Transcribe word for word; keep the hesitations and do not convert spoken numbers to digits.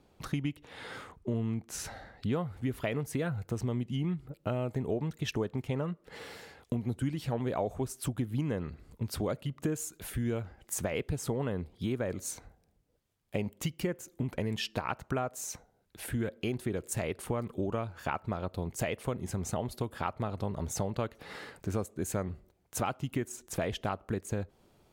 triebig. Und ja, wir freuen uns sehr, dass wir mit ihm äh, den Abend gestalten können. Und natürlich haben wir auch was zu gewinnen. Und zwar gibt es für zwei Personen jeweils ein Ticket und einen Startplatz für entweder Zeitfahren oder Radmarathon. Zeitfahren ist am Samstag, Radmarathon am Sonntag. Das heißt, es sind zwei Tickets, zwei Startplätze